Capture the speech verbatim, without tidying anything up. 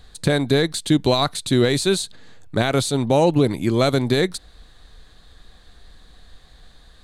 ten digs, two blocks, two aces. Madison Baldwin, eleven digs.